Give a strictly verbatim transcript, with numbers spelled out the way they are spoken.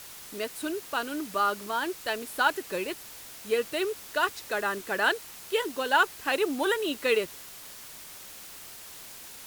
مےٚ ژھن پنن باغوان تمہ ساتہٕ کٔڑتھ ییٚلہ تٔمۍ کچھ کڈان کڈان کینٛہہ گۄلاب تھر موٗلہ نیہ کٔڑتھ۔